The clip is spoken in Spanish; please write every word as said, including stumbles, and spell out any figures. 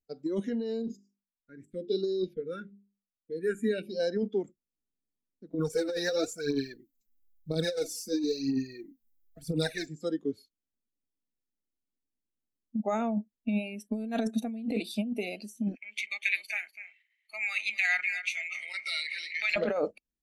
a Diógenes, Aristóteles, ¿verdad? Vería si haría un tour de conocer ahí a las eh, varias eh, personajes históricos. Wow, es una respuesta muy inteligente. Eres un, un chico que le gusta como indagar mucho, ¿no? Bueno, pero